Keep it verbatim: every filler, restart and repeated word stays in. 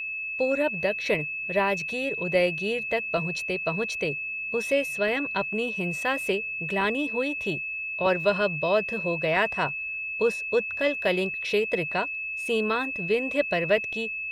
पूरब दक्षिण, राजगीर उदयगीर तक पहुँचते पहुँचते, उसे स्वयं अपनी हिंसा से, ग्लानि हुई थी, और वह बौद्ध हो गया था, उस उत्कल कलिंग क्षेत्र का, सीमांत विंध्य पर्वत की